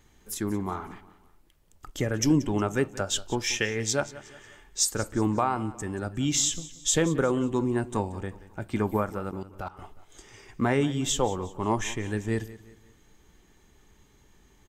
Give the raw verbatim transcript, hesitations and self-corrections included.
azioni umane, che ha raggiunto una vetta scoscesa, strapiombante nell'abisso, sembra un dominatore a chi lo guarda da lontano, ma egli solo conosce le verità